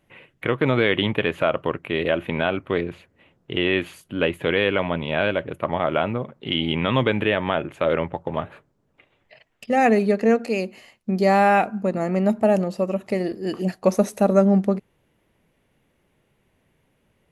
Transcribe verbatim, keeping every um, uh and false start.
Creo que nos debería interesar porque al final, pues, es la historia de la humanidad de la que estamos hablando y no nos vendría mal saber un poco más. Claro, y yo creo que ya, bueno, al menos para nosotros que l- las cosas tardan un poquito